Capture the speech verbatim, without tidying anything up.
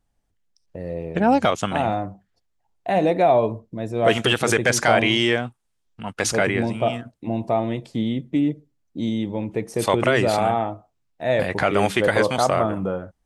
Seria legal também. Ah, é legal, mas eu A acho gente que a podia gente vai fazer ter que então, pescaria, uma a gente vai ter que montar, pescariazinha, montar uma equipe e vamos ter que só pra isso, né? setorizar. É, É, porque cada a um gente vai fica colocar a responsável. banda.